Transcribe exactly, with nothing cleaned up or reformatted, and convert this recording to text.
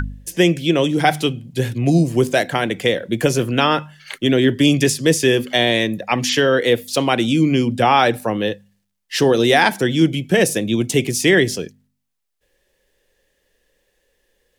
think, you know, you have to move with that kind of care, because if not, you know, you're being dismissive. And I'm sure if somebody you knew died from it shortly after, you would be pissed and you would take it seriously.